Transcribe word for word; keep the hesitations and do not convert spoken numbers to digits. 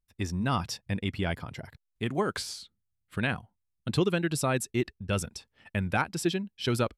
is not an A P I contract. It works, for now, until the vendor decides it doesn't. And that decision shows up